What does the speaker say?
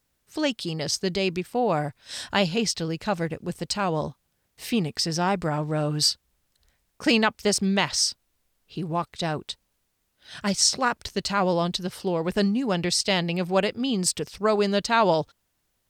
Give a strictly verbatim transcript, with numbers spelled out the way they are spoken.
Flakiness the day before. I hastily covered it with the towel. Phoenix's eyebrow rose. "Clean up this mess." He walked out. I slapped the towel onto the floor with a new understanding of what it means to throw in the towel.